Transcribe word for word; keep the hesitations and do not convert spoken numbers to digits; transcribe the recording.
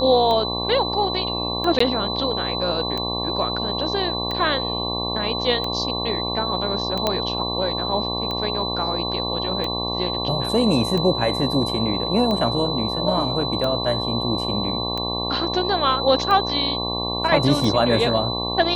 我没有固定特别喜欢住哪一个旅旅馆，可能就是看哪一间青旅刚好那个时候有床位，然后评分又高一点，我就会直接住、哦。所以你是不排斥住青旅的？因为我想说，女生通常会比较担心住青旅。啊，真的吗？我超级爱住青旅。超级喜欢的是吗？可能